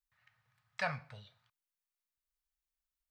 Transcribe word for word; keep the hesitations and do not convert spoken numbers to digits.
Tempel.